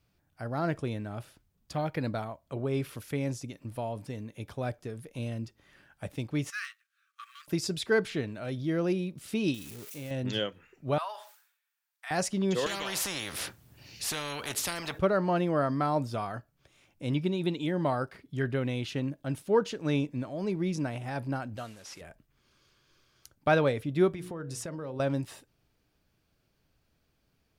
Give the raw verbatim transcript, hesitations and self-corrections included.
ironically enough, talking about a way for fans to get involved in a collective. And I think we said a monthly subscription, a yearly fee. And, yeah. well, asking you shall receive. So it's time to put our money where our mouths are. And you can even earmark your donation. Unfortunately, and the only reason I have not done this yet. By the way, if you do it before December eleventh,